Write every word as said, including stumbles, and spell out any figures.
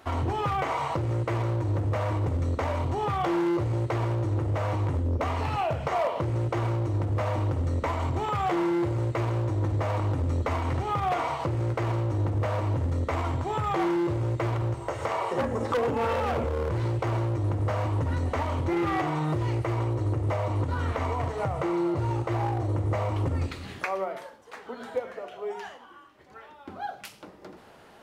All right, put your steps up, please.